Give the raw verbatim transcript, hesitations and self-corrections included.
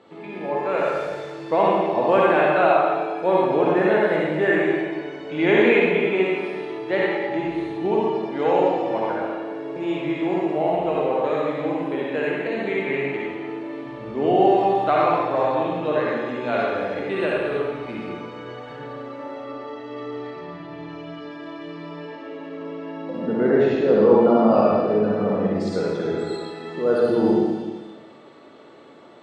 Taking water from our Nalka for more than a century clearly indicates that it's good, pure water. We don't warm the water, we don't filter it and we drink it. No stomach problems or anything are there. It is absolutely clean. The British wrote down a number of many structures so as to